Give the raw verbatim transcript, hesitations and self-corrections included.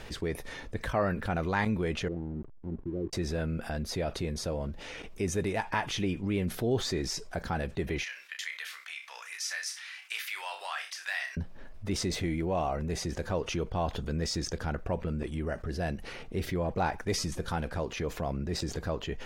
with the current kind of language around anti-racism and C R T and so on is that it actually reinforces a kind of division between different people. It says, if you are white, then this is who you are, and this is the culture you're part of, and this is the kind of problem that you represent. If you are black, this is the kind of culture you're from, this is the culture.